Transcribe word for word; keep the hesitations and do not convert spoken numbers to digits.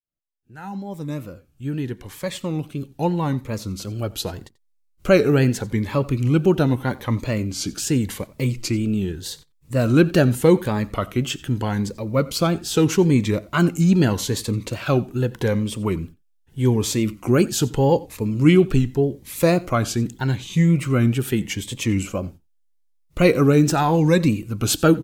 Now more than ever, you need a professional-looking online presence and website. Praetor Rains have been helping Liberal Democrat campaigns succeed for eighteen years. Their Lib Dem Foci package combines a website, social media and email system to help Lib Dems win. You'll receive great support from real people, fair pricing and a huge range of features to choose from. Praetor Rains are already the bespoke